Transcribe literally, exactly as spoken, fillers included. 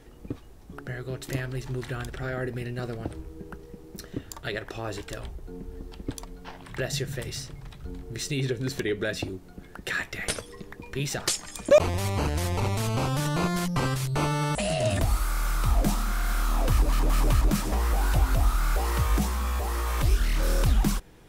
Marigold's family's moved on. They probably already made another one. I gotta pause it though. Bless your face. If you sneezed on this video, bless you. God dang. Peace out.